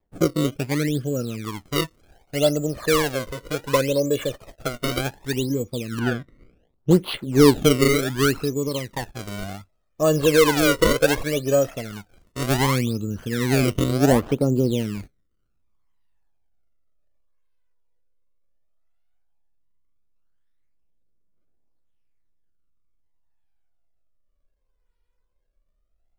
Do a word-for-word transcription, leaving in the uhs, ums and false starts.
Sürekli hemen info vermem gerekiyor. Ve ben de bunu söylemedim. Sürekli benden on beş yaş size buluyor falan biliyorum. Hiç C S G O'da rank atmadım ya. Anca böyle bir arkadaşımla girersen hani. Ödeden oynuyordu mesela. Öyle bir girersek anca ödeden oynuyor.